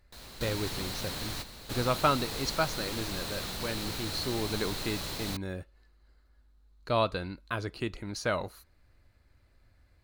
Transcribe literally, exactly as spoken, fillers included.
bear with me a second, because I found it, it's fascinating, isn't it, that when he saw the little kid in the garden as a kid himself,